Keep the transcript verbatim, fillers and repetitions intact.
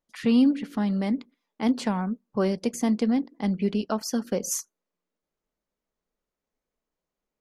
Dream, refinement and charm, poetic sentiment and beauty of surface.